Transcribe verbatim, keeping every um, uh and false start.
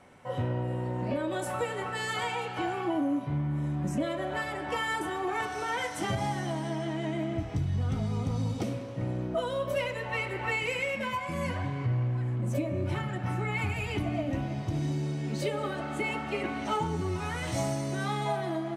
And I must really like you. There's not a lot of guys that worth my time. No. Oh baby, baby, baby, it's getting kind of crazy. 'Cause you are taking over my